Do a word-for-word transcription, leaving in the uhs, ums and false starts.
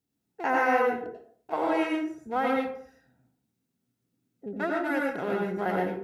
And always like, Gilbert's always like,